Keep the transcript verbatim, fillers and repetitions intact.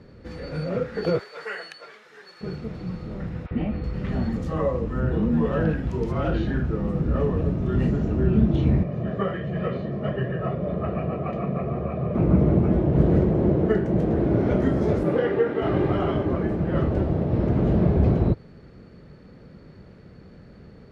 Oh man, you I ain't gonna lie to you, dog. I was listening to this.